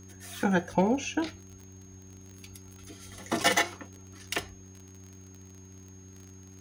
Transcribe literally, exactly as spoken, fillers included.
sur la tranche.